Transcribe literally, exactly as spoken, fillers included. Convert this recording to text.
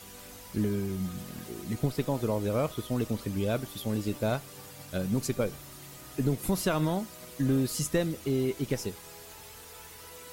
le, les conséquences de leurs erreurs, ce sont les contribuables, ce sont les États, euh, donc c'est pas eux. Et donc foncièrement, le système est, est cassé.